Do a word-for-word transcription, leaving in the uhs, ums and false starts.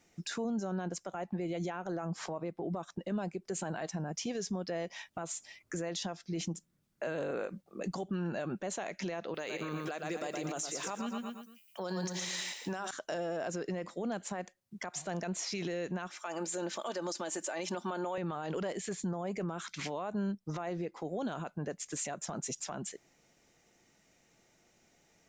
tun, sondern das bereiten wir ja jahrelang vor. Wir beobachten immer, gibt es ein alternatives Modell, was gesellschaftlichen Äh, Gruppen äh, besser erklärt oder eben bleiben wir bei dem, was wir haben. Und nach, äh, also in der Corona-Zeit gab es dann ganz viele Nachfragen im Sinne von, oh, da muss man es jetzt eigentlich nochmal neu malen. Oder ist es neu gemacht worden, weil wir Corona hatten letztes Jahr zwanzig zwanzig?